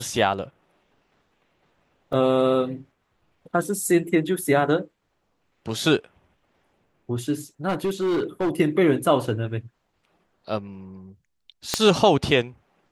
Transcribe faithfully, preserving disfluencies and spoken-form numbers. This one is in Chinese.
瞎了？呃，它是先天就瞎的，不是，不是，那就是后天被人造成的呗。嗯，是后天，